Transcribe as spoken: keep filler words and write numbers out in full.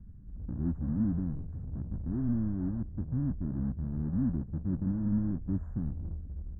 There's many doubts, but the preliminary arrests of penetrating power needed to take an animal at this size.